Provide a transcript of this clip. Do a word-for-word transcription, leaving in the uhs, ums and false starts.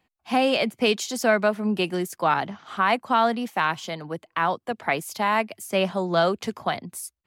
Hey, it's Paige DeSorbo from Giggly Squad. High quality fashion without the price tag. Say hello to Quince.